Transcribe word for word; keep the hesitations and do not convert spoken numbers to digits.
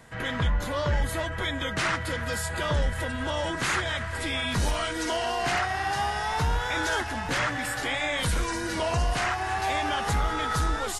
Open the clothes, open the go to the stove for more check these. One more, and I can barely stand. Two more, and I turn into a